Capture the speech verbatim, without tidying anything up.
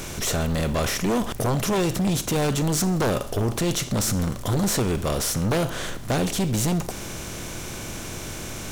yükselmeye başlıyor. Kontrol etme ihtiyacımızın da ortaya çıkmasının ana sebebi aslında belki bizim